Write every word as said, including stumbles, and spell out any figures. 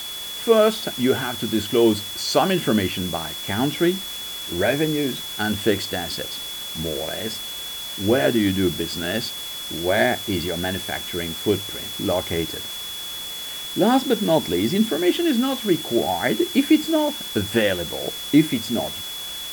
First, you have to disclose some information by country, revenues, and fixed assets, more or less. Where do you do business? Where is your manufacturing footprint located? Last but not least, information is not required if it's not available, if it's not